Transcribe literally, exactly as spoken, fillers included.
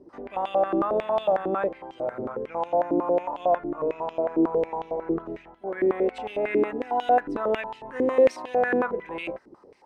by the dawn which in a time this family